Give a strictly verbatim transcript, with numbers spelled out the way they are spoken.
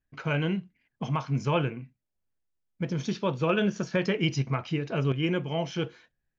können, auch machen sollen. Mit dem Stichwort sollen ist das Feld der Ethik markiert. Also jene Branche,